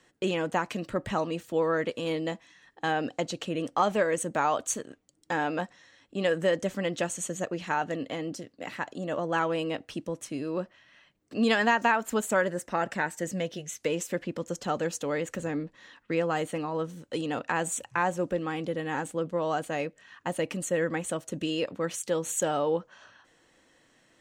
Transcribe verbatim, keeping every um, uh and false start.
you know, that can propel me forward in um, educating others about, um, you know, the different injustices that we have and, and ha- you know, allowing people to, you know, and that that's what started this podcast, is making space for people to tell their stories, because I'm realizing all of, you know, as as open-minded and as liberal as I as I consider myself to be, we're still so